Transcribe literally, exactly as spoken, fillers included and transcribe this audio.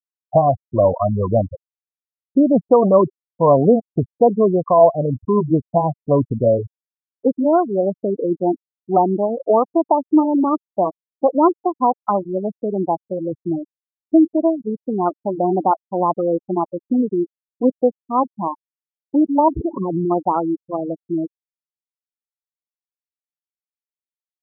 cash flow on your rental. See the show notes for a link to schedule your call and improve your cash flow today. If you're a real estate agent, lender, or professional in Knoxville that wants to help our real estate investor listeners, consider reaching out to learn about collaboration opportunities with this podcast. We'd love to add more value to our listeners.